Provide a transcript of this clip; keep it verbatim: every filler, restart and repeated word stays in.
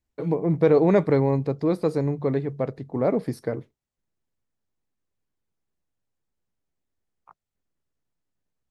Bu- Pero una pregunta, ¿tú estás en un colegio particular o fiscal?